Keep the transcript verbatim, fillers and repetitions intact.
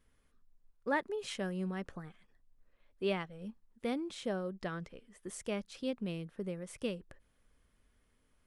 Let me show you my plan. The Abbé then showed Dantès the sketch he had made for their escape.